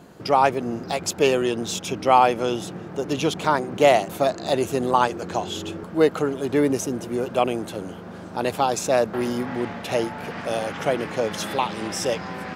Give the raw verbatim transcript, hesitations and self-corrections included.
driving experience to drivers that they just can't get for anything like the cost. We're currently doing this interview at Donington, and if I said we would take uh, Craner Curves flat in sixth,